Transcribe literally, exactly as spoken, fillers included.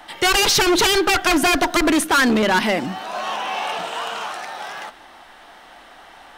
तेरे शमशान पर कब्जा तो कब्रिस्तान मेरा है।